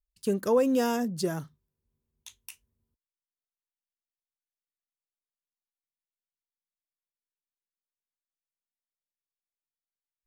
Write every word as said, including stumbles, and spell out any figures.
cikin ƙawanya ja.